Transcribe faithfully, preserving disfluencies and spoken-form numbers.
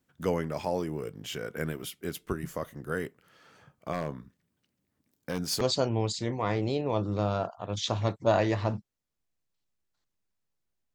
going to Hollywood and shit, and it was it's pretty fucking great. Um, and so مثلا ممثلين معينين ولا أرشح لك بقى أي حد؟